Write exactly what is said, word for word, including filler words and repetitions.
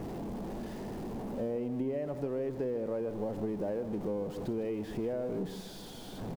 Uh, in the end of the race, the rider was very tired because two days here is